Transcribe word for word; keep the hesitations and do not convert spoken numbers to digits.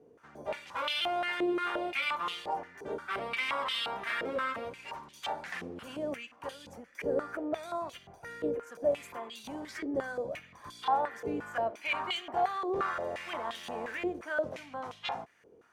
Here we go to Kokomo. It's a place that you should know. All the streets are paved in gold when I'm here in Kokomo.